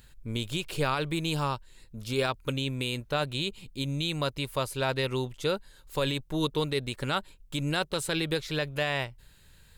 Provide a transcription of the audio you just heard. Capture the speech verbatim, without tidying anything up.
मिगी ख्याल बी निं हा जे अपनी मेह्‌नता गी इन्नी मती फसला दे रूपै च फलीभूत होंदे दिक्खना किन्ना तसल्लीबख्श लगदा ऐ।